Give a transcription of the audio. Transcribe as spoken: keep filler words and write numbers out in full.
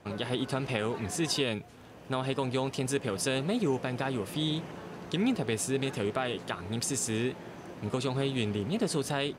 也係一團票唔使錢，然後係講用電子票證沒有半價郵費。今年特別是每條一百港銀實施，唔過仲係原裡面的蔬菜。